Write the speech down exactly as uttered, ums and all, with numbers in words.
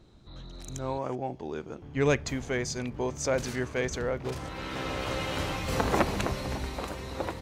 No, I won't believe it. You're like Two-Face and both sides of your face are ugly.